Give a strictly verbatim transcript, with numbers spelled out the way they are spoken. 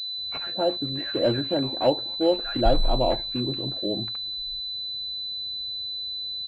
Zeit besuchte er sicherlich Augsburg, vielleicht aber auch Zürich und Rom.